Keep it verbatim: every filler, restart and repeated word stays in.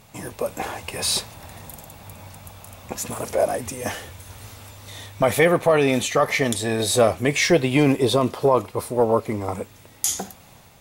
here, but I guess it's not a bad idea. My favorite part of the instructions is uh, make sure the unit is unplugged before working on it.